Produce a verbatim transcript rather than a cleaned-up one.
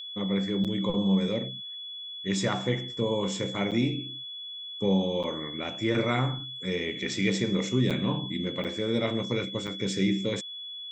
me ha parecido muy conmovedor ese afecto sefardí por la tierra eh, que sigue siendo suya, ¿no? Y me pareció de las mejores cosas que se hizo